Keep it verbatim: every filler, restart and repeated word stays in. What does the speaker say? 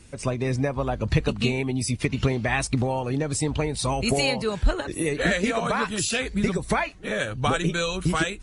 It's like there's never like a pickup game and you see fifty playing basketball, or you never see him playing softball. You see him doing pull-ups. Yeah, yeah, he, he always look in shape. He's he a, can fight. Yeah, body he, build, he, fight.